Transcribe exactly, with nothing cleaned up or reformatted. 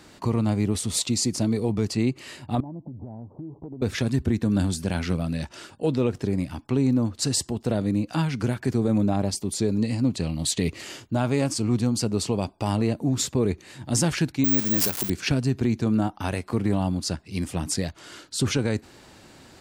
koronavírusu s tisícami obetí a máme tu ďalší v podobe všade prítomného zdražovania. Od elektriny a plynu, cez potraviny až k raketovému nárastu cien nehnuteľností. Naviac ľuďom sa doslova pália úspory a za všetkým je dnes akoby všade prítomná a rekordy lámuca inflácia. Sú však aj